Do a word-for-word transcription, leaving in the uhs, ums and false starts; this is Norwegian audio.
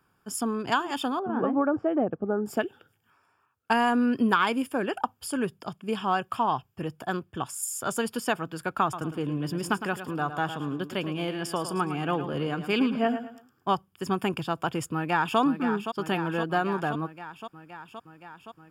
Som, ja, jeg skjønner hva du mener. Hvordan ser dere på den selv? Um, nei, vi føler absolutt at vi har kapret en plass. Altså hvis du ser for at du skal kaste en film, liksom, vi snakker ofte om det at det er sånn, du trenger så og så mange roller i en film, og at hvis man tenker seg at Artist-Norge er sånn, så trenger du den og den og